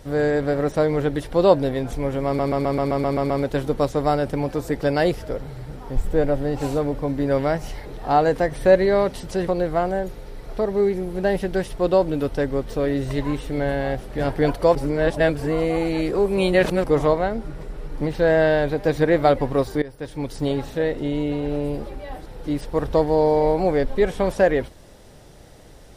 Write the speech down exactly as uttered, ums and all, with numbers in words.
We Wrocławiu może być podobny, więc może mamy, mamy, mamy, mamy, mamy też dopasowane te motocykle na ich tor. Więc teraz będzie się znowu kombinować. Ale tak serio, czy coś wykonywane? Tor był, wydaje mi się, dość podobny do tego, co jeździliśmy na piątkowym z Ugnieniem Gorzowem. Myślę, że też rywal po prostu jest też mocniejszy i, i sportowo, mówię, pierwszą serię.